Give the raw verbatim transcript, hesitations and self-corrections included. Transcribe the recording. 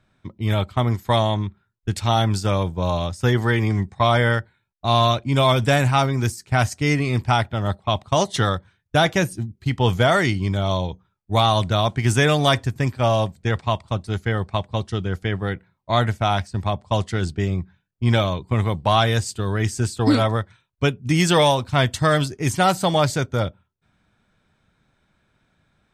you know, coming from the times of uh, slavery and even prior, uh, you know, are then having this cascading impact on our pop culture. That gets people very, you know, riled up because they don't like to think of their pop culture, their favorite pop culture, their favorite artifacts in pop culture as being, you know, quote unquote biased or racist or whatever. Mm. But these are all kind of terms. It's not so much that the